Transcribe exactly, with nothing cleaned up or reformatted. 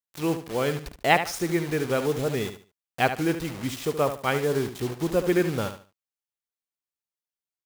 zero point এক সেকেন্ডের ব্যবধানে অ্যাথলেটিক বিশ্বকাপ ফাইনালের যোগ্যতা পেলেন না